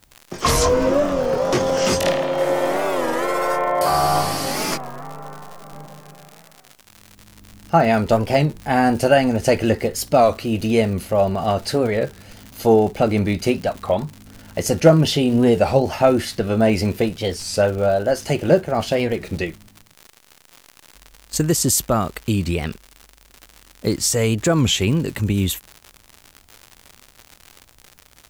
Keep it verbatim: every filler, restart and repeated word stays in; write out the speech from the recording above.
Hi, I'm Dom Kane, and today I'm going to take a look at Spark E D M from Arturio for plugin boutique dot com. It's a drum machine with a whole host of amazing features, so uh, let's take a look and I'll show you what it can do. So this is Spark E D M. It's a drum machine that can be used